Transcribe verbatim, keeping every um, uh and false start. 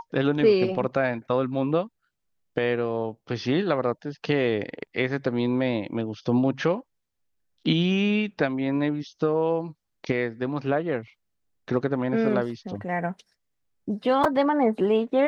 es lo único que Sí, importa en todo el mundo. Pero pues sí, la verdad es que ese también me, me gustó mucho. Y también he visto que es Demon Slayer. Creo que también esa mm, la he sí, visto. claro. Yo, Demon Slayer,